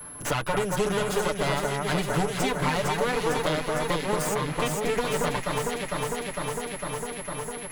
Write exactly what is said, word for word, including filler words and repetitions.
जाकडेन दुर्लक्ष जाता आनी घरचे भायर गोंय करतात ताका संकेत